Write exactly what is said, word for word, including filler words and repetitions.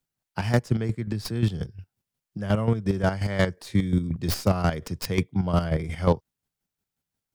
I had to make a decision. Not only did I have to decide to take my health